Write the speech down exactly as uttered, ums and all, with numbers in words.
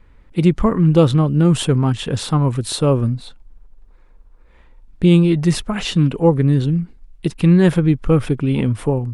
A department does not know so much as some of its servants. Being a dispassionate organism, it can never be perfectly informed.